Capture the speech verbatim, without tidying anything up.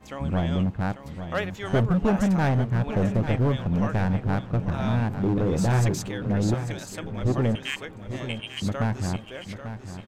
หน่อยนึงนะครับส่วนเพื่อนๆท่านใดนะครับสนใจจะร่วมสำนักการนะครับก็สามารถดูเลยได้ในลิงก์ทุกลิงก์มากๆครับ